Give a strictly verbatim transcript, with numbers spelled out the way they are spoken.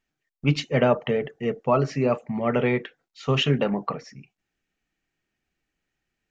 which adopted a policy of moderate social democracy.